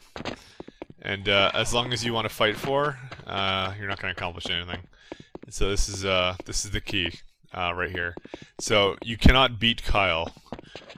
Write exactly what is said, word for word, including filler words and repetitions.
And uh, as long as you want to fight for, uh, you're not going to accomplish anything. And so this is uh, this is the key uh, right here. So you cannot beat Kyle.